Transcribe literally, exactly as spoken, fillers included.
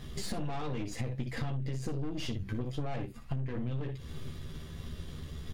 Somalis had become disillusioned with life under military